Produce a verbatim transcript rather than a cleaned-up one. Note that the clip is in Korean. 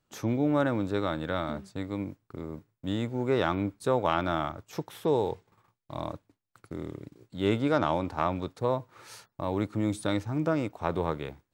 중국만의 문제가 아니라 음. 지금 그 미국의 양적 완화, 축소 어, 그 얘기가 나온 다음부터 어, 우리 금융시장이 상당히 과도하게